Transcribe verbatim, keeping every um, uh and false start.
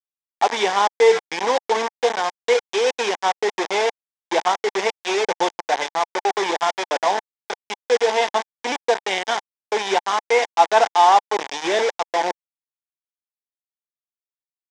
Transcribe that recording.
अब यहाँ पे जीरो पॉइंट के नाम से एक यहाँ पे जो है यहाँ पे जो है एड हो चुका है। आप लोगों को यहाँ पे बताऊं तो इस पे जो है हम क्लिक करते हैं ना, तो यहाँ पे अगर आप रियल अकाउंट